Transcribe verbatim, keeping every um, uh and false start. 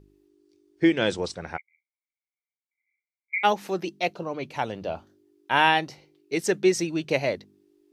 Who knows what's going to happen? Now for the economic calendar. And it's a busy week ahead.